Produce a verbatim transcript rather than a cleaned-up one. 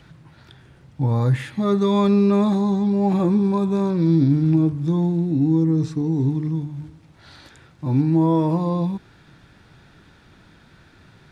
وأشهد أن محمدا عبده ورسوله أما